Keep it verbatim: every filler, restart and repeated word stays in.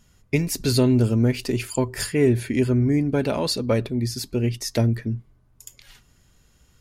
Insbesondere möchte ich Frau Krehl für ihre Mühen bei der Ausarbeitung dieses Berichts danken.